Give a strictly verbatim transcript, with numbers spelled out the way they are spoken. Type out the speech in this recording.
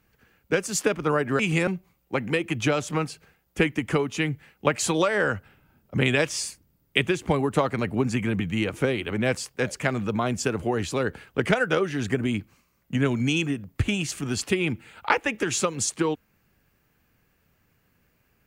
That's a step in the right direction. See him, like, make adjustments, take the coaching. Like Soler, I mean, that's at this point we're talking like when's he going to be D F A'd? I mean, that's that's kind of the mindset of Jorge Soler. Like Hunter Dozier is going to be, you know, needed piece for this team. I think there's something still.